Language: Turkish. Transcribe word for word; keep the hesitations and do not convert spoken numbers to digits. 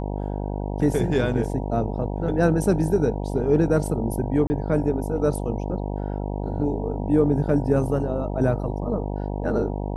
Kesinlikle, Yani kesinlikle abi katılıyorum. Yani mesela bizde de işte öyle dersler var. Mesela biyomedikal diye mesela ders koymuşlar. Bu biyomedikal cihazlarla ala- alakalı falan ama yani